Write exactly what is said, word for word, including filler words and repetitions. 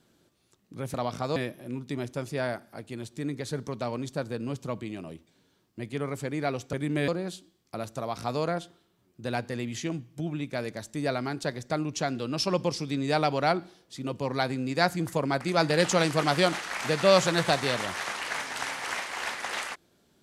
retrabajadores, en última instancia, a quienes tienen que ser protagonistas de nuestra opinión hoy. Me quiero referir a los trabajadores, a las trabajadoras de la televisión pública de Castilla-La Mancha, que están luchando no solo por su dignidad laboral, sino por la dignidad informativa, el derecho a la información de todos en esta tierra.